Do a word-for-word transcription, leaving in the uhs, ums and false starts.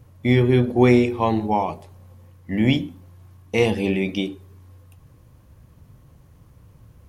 Uruguay Onward, lui, est relégué.